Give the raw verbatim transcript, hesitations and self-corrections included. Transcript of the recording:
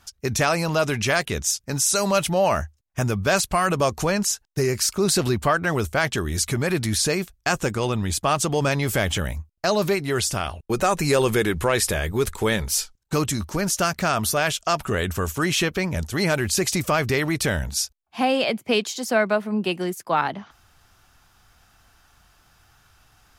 Italian leather jackets, and so much more. And the best part about Quince, they exclusively partner with factories committed to safe, ethical, and responsible manufacturing. Elevate your style without the elevated price tag with Quince. Go to quince.com slash upgrade for free shipping and three sixty-five day returns. Hey, it's Paige DeSorbo from Giggly Squad.